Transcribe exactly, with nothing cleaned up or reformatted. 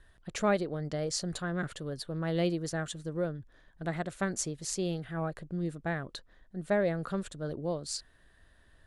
I tried it one day, some time afterwards, when my lady was out of the room, and I had a fancy for seeing how I could move about, and very uncomfortable it was.